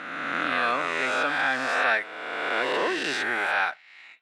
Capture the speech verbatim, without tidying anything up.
You know, they sometimes like, I told you to do that.